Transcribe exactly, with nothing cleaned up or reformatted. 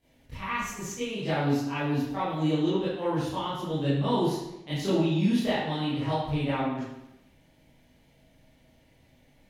past the stage, I was I was probably a little bit more responsible than most, and so we used that money to help pay down